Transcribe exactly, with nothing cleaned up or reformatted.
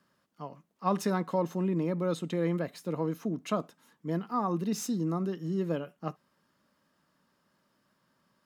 Ja, allt sedan Carl von Linné började sortera in växter har vi fortsatt med en aldrig sinande iver att